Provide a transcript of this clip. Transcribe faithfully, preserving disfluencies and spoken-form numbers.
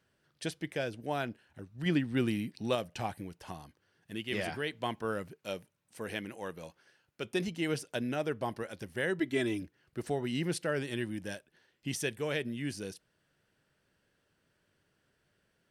just because, one, I really, really loved talking with Tom. And he gave yeah. us a great bumper of, of for him in Orville. But then he gave us another bumper at the very beginning, before we even started the interview, that he said, go ahead and use this.